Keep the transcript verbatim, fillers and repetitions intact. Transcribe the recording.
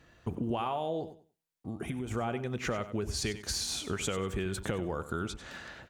while he was riding in the truck with six or so of his coworkers,